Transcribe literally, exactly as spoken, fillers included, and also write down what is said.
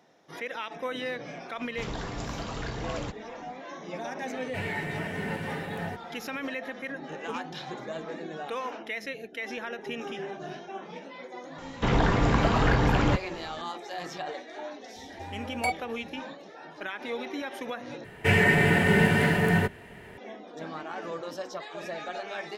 फिर आपको ये कब मिले? दस बजे। किस समय मिले थे फिर? रात दस बजे मिला। तो कैसे कैसी हालत थी इनकी? इनकी मौत कब हुई थी? रात ही हो गई थी या अब सुबह? हमारा रोडों से चप्पू से गर्दन काट दी